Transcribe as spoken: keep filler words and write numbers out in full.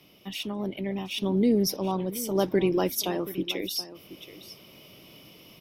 National and international news along with celebrity lifestyle features.